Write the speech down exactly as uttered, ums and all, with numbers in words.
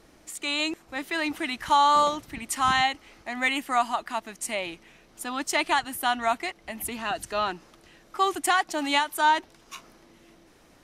Skiing, we're feeling pretty cold, pretty tired and ready for a hot cup of tea. So we'll check out the Sun Rocket and see how it's gone. Cool to touch on the outside.